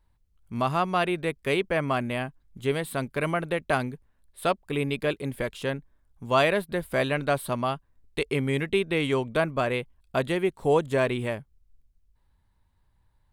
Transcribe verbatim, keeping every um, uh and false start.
ਮਹਾਮਾਰੀ ਦੇ ਕਈ ਪੈਮਾਨਿਆਂ ਜਿਵੇਂ ਸੰਕ੍ਰਮਣ ਦੇ ਢੰਗ, ਸਬ ਕਲੀਨਿਕਲ ਇਨਫੈਕਸ਼ਨ, ਵਾਇਰਸ ਦੇ ਫੈਲਣ ਦਾ ਸਮਾਂ ਤੇ ਇਮਿਊਨਿਟੀ ਦੇ ਯੋਗਦਾਨ ਬਾਰੇ ਅਜੇ ਵੀ ਖੋਜ ਜਾਰੀ ਹੈ।